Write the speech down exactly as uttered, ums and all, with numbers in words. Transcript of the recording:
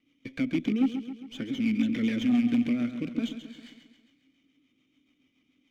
capítulos, o sea que son, en realidad son temporadas cortas.